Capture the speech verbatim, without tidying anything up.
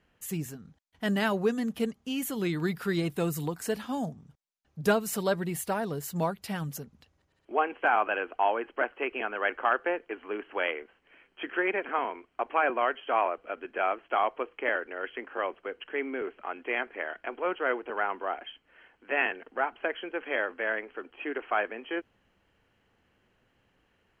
season, and now women can easily recreate those looks at home. Dove celebrity stylist Mark Townsend. One style that is always breathtaking on the red carpet is loose waves. To create at home, apply a large dollop of the Dove Style Plus Care Nourishing Curls whipped cream mousse on damp hair and blow dry with a round brush. Then, wrap sections of hair varying from two to five inches